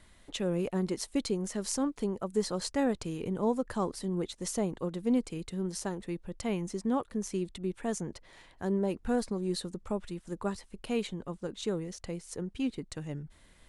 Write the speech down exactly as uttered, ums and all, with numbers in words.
The and its fittings have something of this austerity in all the cults in which the saint or divinity to whom the sanctuary pertains is not conceived to be present, and make personal use of the property for the gratification of luxurious tastes imputed to him.